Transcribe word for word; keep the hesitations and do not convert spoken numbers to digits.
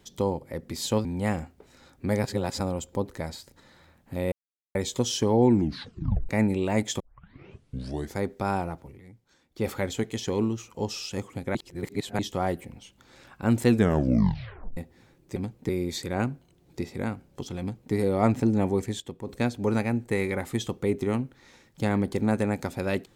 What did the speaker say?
στο επεισόδιο εννιά Μέγας Γελασάνδρος Podcast. Ε, ευχαριστώ σε όλους. Κάνει like στο... Βοηθάει πάρα πολύ. Και ευχαριστώ και σε όλους όσους έχουν γράψει στο iTunes. Αν θέλετε να βοηθήσετε τη, τη σειρά, τη σειρά, πώς το λέμε, τη, αν θέλετε να βοηθήσετε το podcast, μπορείτε να κάνετε εγγραφή στο Patreon και να με κερνάτε ένα καφεδάκι